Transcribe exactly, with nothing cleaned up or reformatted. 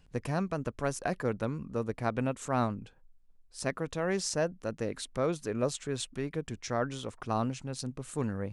The camp and the press echoed them, though the cabinet frowned. Secretaries said that they exposed the illustrious speaker to charges of clownishness and buffoonery.